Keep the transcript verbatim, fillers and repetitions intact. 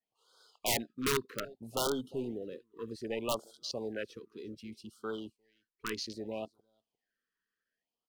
Um, Milka, very keen on it. Obviously, they love selling their chocolate in duty-free places in airport.